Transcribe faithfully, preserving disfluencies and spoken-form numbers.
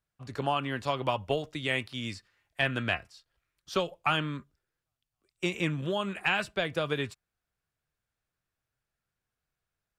to come on here and talk about both the Yankees and the Mets. So I'm in, in one aspect of it, it's